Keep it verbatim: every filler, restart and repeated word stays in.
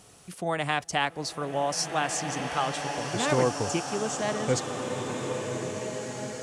Four and a half tackles for loss last season in college football. Historical. You know how ridiculous that is? That's